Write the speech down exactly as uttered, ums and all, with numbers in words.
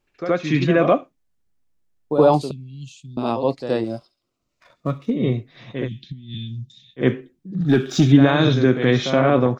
Toi, tu vis là-bas? Ouais, en ce moment, je suis au Maroc d'ailleurs. Ok. Et puis, et le petit village de pêcheurs, donc